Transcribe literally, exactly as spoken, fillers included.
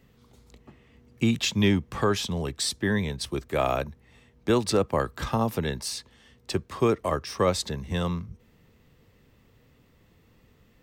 Each new personal experience with God builds up our confidence to put our trust in Him.